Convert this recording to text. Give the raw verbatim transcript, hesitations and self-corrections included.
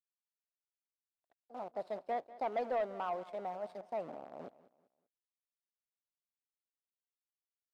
อ๋อแต่ฉันก็จะไม่โดนเมาใช่ไหมว่าฉันใส่น้อย